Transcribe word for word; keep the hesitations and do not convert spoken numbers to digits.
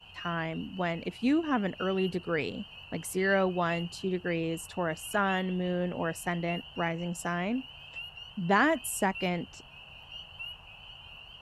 time when if you have an early degree, like zero, one, two degrees, Taurus sun, moon, or ascendant, rising sign, that second